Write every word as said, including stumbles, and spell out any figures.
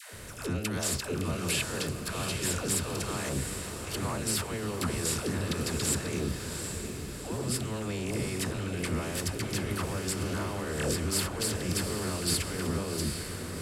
Undressed and unshirted, Taji says so tight. Came on his four-year-old Prius and headed into the city. What was normally a ten-minute drive took him three quarters of an hour as he was forced to detour around destroyed roads.